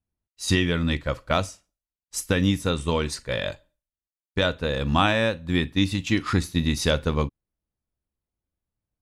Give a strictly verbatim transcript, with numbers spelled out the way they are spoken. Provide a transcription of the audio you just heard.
Северный Кавказ, станица Зольская, пятое мая две тысячи шестидесятого года.